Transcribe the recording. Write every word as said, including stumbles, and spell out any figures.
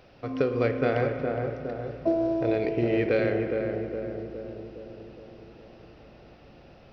Octave like that, and an E there.